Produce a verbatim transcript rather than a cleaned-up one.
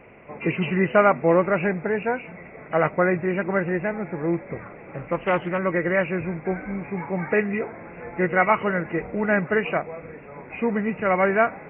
que es utilizada por otras empresas a las cuales interesa comercializar nuestro producto. Entonces al final lo que creas es un, un, un compendio de trabajo en el que una empresa suministra la variedad